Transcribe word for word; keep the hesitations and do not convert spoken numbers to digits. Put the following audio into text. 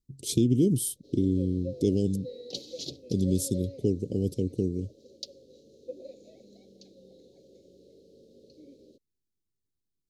Şey biliyor musun? Ee, devam animesini. Korra, Avatar Korra.